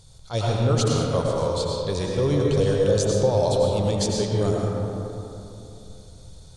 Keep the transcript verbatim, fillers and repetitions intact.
I had nursed my buffaloes as a billiard player does the balls when he makes a big run.